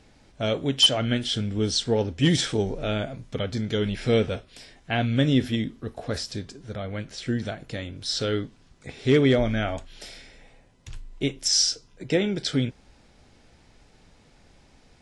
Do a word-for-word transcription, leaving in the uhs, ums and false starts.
uh, which I mentioned was rather beautiful, uh, but I didn't go any further. And many of you requested that I went through that game, so here we are now. It's a game between